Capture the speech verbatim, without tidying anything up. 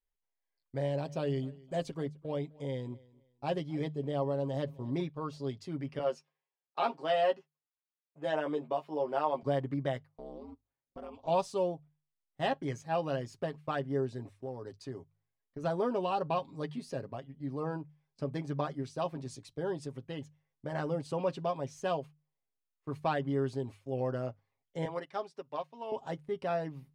Man, I tell you, that's a great point, and I think you hit the nail right on the head for me personally, too, because I'm glad that I'm in Buffalo now. I'm glad to be back home, but I'm also happy as hell that I spent five years in Florida, too, because I learned a lot about, like you said, about you, you learn some things about yourself and just experience different things. Man, I learned so much about myself for five years in Florida, and when it comes to Buffalo, I think I've